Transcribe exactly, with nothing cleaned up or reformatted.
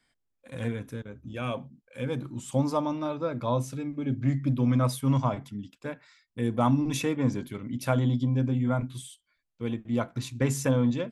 Evet, evet, ya evet, son zamanlarda Galatasaray'ın böyle büyük bir dominasyonu hakimlikte. E, ben bunu şeye benzetiyorum. İtalya Ligi'nde de Juventus böyle bir yaklaşık beş sene önce